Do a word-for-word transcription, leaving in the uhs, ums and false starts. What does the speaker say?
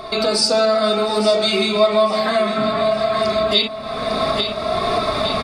تساءلون به والأرحام